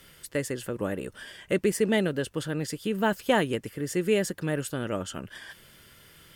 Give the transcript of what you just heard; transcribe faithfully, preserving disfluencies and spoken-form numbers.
στις τέσσερις Φεβρουαρίου, επισημαίνοντας πως ανησυχεί βαθιά για τη χρήση βίας εκ μέρους των Ρώσων.